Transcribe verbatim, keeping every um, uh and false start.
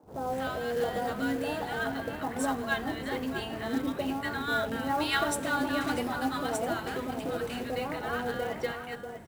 ලබා දීලා සමු ගන්න වෙන. ඉතින් මම හිතනවා මේ අවස්ථාව නියම මගම අවස්ථාවක්. ඉතින් මම තීරණය කරා ජාන්‍ය